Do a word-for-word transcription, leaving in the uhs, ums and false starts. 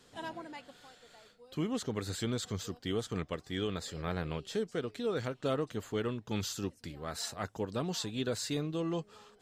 Tuvimos conversaciones constructivas con el Partido Nacional anoche, pero quiero dejar claro que fueron constructivas. Acordamos seguir haciéndolo